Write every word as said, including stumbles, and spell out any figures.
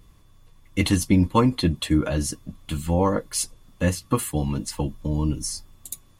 It has been pointed to as Dvorak's best performance for Warners.